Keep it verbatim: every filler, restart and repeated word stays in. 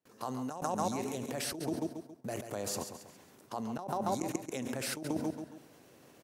Han navngir en person. Merk hva jeg sa. Han navngir en person.